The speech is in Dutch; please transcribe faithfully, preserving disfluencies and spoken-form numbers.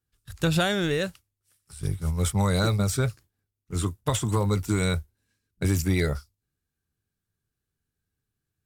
Daar zijn we weer. Zeker, dat is mooi hè mensen. Dat is ook, past ook wel met, uh, met dit weer.